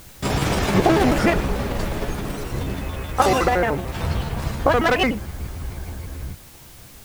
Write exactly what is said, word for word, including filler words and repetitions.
Oh shit! Oh damn! Oh,